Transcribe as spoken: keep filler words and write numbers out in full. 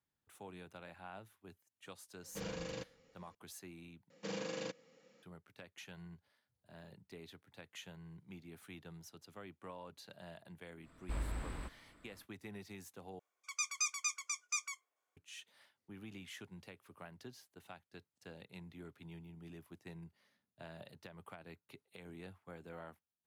portfolio that I have with justice, and democracy, consumer protection, uh, data protection, media freedom. So it's a very broad uh, and varied brief. But yes, within it is the whole, which we really shouldn't take for granted, the fact that uh, in the European Union we live within uh, a democratic area where there are